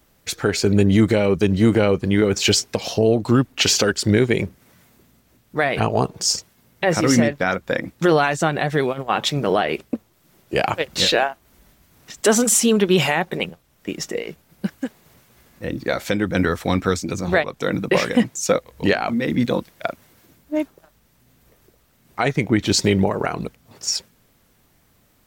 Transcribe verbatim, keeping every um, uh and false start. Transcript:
person, then you go, then you go, then you go. It's just the whole group just starts moving. Right. At once. As How you do we said, make that a thing? Relies on everyone watching the light. Yeah. Which yeah. Uh, doesn't seem to be happening these days. And yeah, fender bender if one person doesn't hold right. up their end of the bargain. So yeah, maybe don't do that. Maybe. I think we just need more roundabouts.